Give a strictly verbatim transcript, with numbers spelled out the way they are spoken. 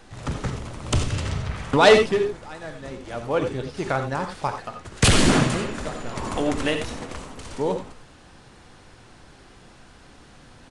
Zwei Kills, einer Nate. Jawohl, ich bin ein richtiger Nerdfucker. Oh, blöd. Wo?